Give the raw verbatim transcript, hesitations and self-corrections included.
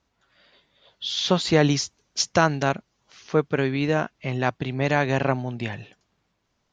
Socialist Standard fue prohibida en la Primera Guerra Mundial.